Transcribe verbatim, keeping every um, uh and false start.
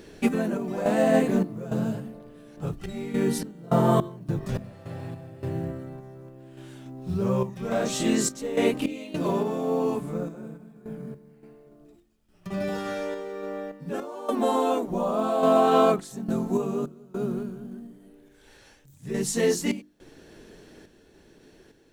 Even a wagon rut appears along the path. Low brush is taking over. No more walks in the wood. This is the